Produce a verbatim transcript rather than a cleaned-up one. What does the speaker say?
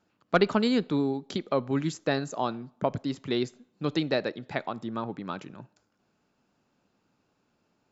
but they continued to keep a bullish stance on properties plays, noting that the impact on demand would be marginal.